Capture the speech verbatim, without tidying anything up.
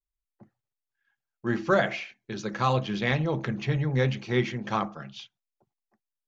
Refresh is the college's annual continuing education conference.